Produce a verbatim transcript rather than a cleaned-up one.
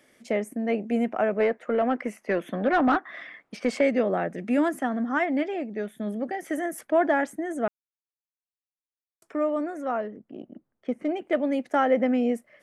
içerisinde binip arabaya turlamak istiyorsundur ama işte şey diyorlardır. Beyoncé Hanım, hayır nereye gidiyorsunuz? Bugün sizin spor dersiniz var. Provanız var. Kesinlikle bunu iptal edemeyiz.